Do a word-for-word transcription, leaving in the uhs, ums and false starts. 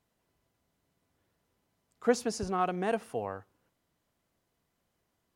Christmas is not a metaphor